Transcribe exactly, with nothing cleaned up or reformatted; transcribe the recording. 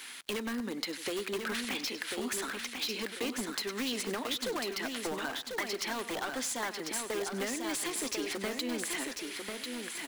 In a moment of vaguely prophetic foresight, she had bidden Therese not to wait up for her, and to tell the other servants there was no necessity for their doing so.